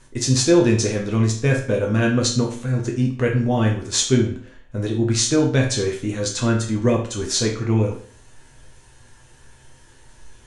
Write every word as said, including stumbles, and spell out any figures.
It's instilled into him that on his deathbed a man must not fail to eat bread and wine with a spoon, and that it will be still better if he has time to be rubbed with sacred oil.